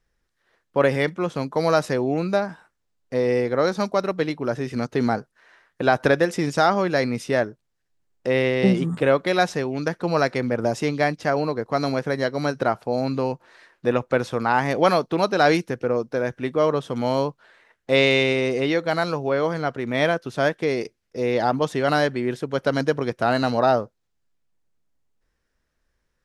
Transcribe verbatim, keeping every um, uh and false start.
Por ejemplo, son como la segunda, eh, creo que son cuatro películas, sí, si no estoy mal. Las tres del Sinsajo y la inicial. Eh, y Ujú. creo que la segunda es como la que en verdad sí engancha a uno, que es cuando muestran ya como el trasfondo de los personajes. Bueno, tú no te la viste, pero te la explico a grosso modo. Eh, ellos ganan los juegos en la primera, tú sabes que eh, ambos se iban a desvivir supuestamente porque estaban enamorados.